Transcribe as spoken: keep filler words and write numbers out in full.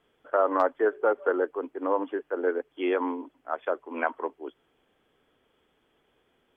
anul acesta să le continuăm și să le rețiem așa cum ne-am propus.